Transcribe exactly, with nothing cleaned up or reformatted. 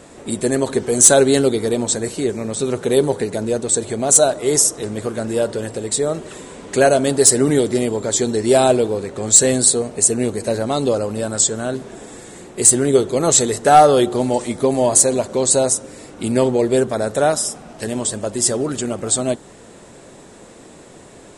y tenemos que pensar bien lo que queremos elegir, ¿no? Nosotros creemos que el candidato Sergio Massa es el mejor candidato en esta elección, claramente es el único que tiene vocación de diálogo, de consenso, es el único que está llamando a la unidad nacional, es el único que conoce el Estado y cómo, y cómo hacer las cosas y no volver para atrás. Tenemos en Patricia Bullrich una persona